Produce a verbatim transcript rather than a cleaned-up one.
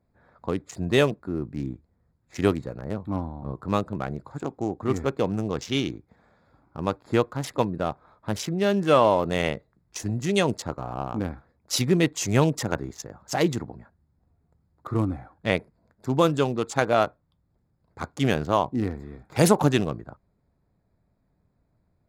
거의 준대형급이 주력이잖아요. 어. 어 그만큼 많이 커졌고 그럴 예. 수밖에 없는 것이 아마 기억하실 겁니다. 한 십 년 전에 준중형차가 네. 지금의 중형차가 돼 있어요. 사이즈로 보면. 그러네요. 네, 두 번 정도 차가 바뀌면서 예, 예. 계속 커지는 겁니다.